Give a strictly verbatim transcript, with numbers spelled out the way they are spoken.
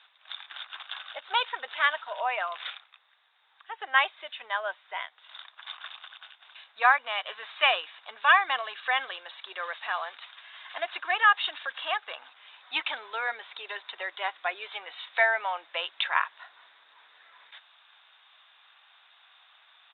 It's made from botanical oils. It has a nice citronella scent. YardNet is a safe, environmentally friendly mosquito repellent, and it's a great option for camping. You can lure mosquitoes to their death by using this pheromone bait trap.